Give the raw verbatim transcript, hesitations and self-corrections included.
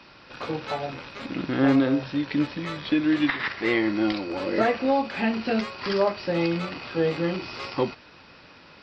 Cool palm. And as you can see, we've generated a fair amount of water. Cyclopentasiloxane fragrance. Hope